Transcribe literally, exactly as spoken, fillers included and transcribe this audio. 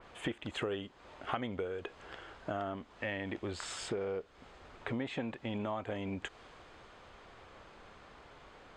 fifty-three Hummingbird, um, and it was uh, commissioned in nineteen